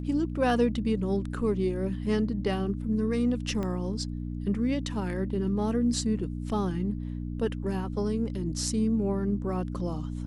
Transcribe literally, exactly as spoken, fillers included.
He looked rather to be an old courtier handed down from the reign of Charles, and reattired in a modern suit of fine but raveling and seam-worn broadcloth.